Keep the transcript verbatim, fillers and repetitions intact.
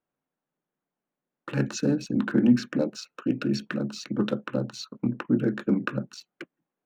Plätze sind Königsplatz, Friedrichsplatz, Lutherplatz und Brüder-Grimm-Platz.